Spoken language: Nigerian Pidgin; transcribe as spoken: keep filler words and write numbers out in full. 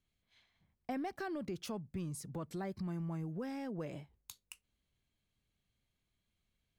Emeka no dey chop beans but like moi moi well well.